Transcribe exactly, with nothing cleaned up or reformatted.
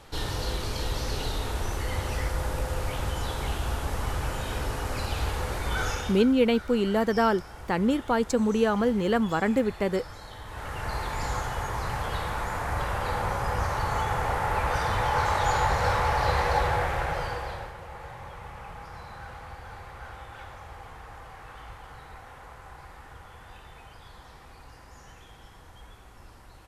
மின் இணைப்பு இல்லாததால் தண்ணீர் பாய்ச்ச முடியாமல் நிலம் வறண்டு விட்டது.